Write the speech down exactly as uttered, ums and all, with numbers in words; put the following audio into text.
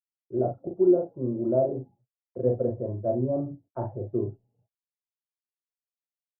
Las cúpulas singulares representarían a Jesús.